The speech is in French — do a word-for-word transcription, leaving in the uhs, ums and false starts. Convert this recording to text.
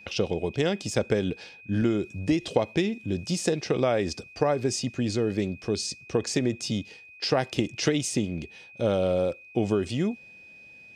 chercheurs européens qui s'appelle le D trois P, le Decentralized Privacy Preserving Pro- Proximity Track- Tracing euh, Overview.